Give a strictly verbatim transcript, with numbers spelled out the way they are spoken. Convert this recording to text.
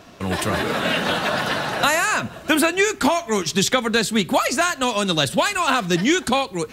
Donald Trump. I am. There was a new cockroach discovered this week. Why is that not on the list? Why not have the new cockroach?